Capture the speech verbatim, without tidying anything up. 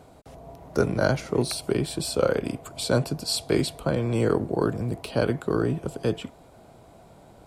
The National Space Society presented the Space Pioneer Award in the category of education.